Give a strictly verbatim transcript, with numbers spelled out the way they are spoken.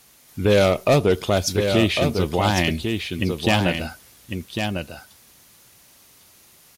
There are other classifications, are other of, classifications wine of wine in Canada. In Canada.